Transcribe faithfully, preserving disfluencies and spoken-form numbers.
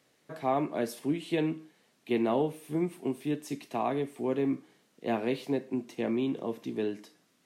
kam als Frühchen genau fünfundvierzig Tage vor dem errechneten Termin auf die Welt.